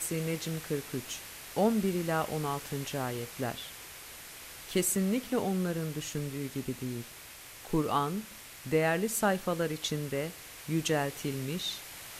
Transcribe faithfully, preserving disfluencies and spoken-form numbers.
Necm kırk üç on bir ila on altıncı ayetler. Kesinlikle onların düşündüğü gibi değil. Kur'an, değerli sayfalar içinde yüceltilmiş,